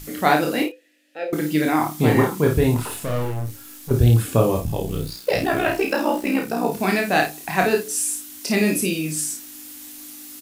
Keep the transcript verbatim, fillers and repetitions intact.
privately, they would have given up. Yeah, we're, we're being faux, we're being faux upholders. Yeah, no, but I think the whole thing, of the whole point of that, habits, tendencies,